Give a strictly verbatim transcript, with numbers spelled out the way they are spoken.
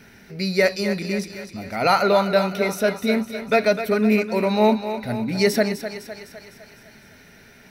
biyya Ingiliz magaalaa London keessatti baqattoonni Oromoo kan biyya san